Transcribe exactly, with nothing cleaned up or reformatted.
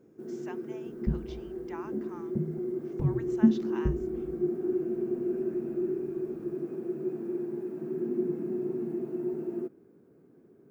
somedaycoaching.com forward slash class.